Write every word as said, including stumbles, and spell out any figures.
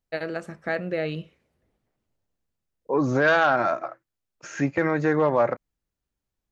la sacan de ahí. O sea, sí que no llego a barrer,